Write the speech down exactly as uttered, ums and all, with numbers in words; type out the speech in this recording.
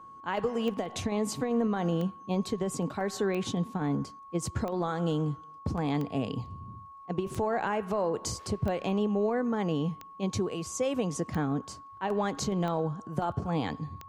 I believe that transferring the money into this incarceration fund is prolonging Plan A. And before I vote to put any more money into a savings account, I want to know the plan.